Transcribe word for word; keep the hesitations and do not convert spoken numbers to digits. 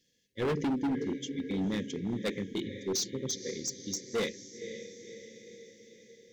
Everything vintage we can imagine that can fit into a small space is there.